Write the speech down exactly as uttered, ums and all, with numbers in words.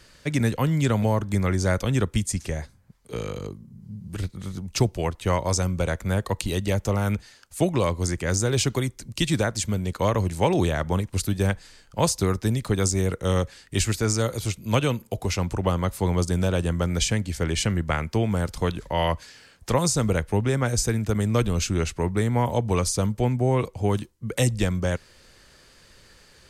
megint egy annyira marginalizált, annyira picike ö, csoportja az embereknek, aki egyáltalán foglalkozik ezzel, és akkor itt kicsit át is mennék arra, hogy valójában itt most ugye az történik, hogy azért, és most ezzel ezt most nagyon okosan próbálom megfogalmazni, ne legyen benne senki felé semmi bántó, mert hogy a transzemberek problémája szerintem egy nagyon súlyos probléma abból a szempontból, hogy egy ember